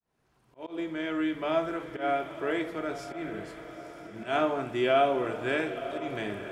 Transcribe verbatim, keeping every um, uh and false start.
Holy Mary, Mother of God, pray for us sinners, now and the hour of death. Amen.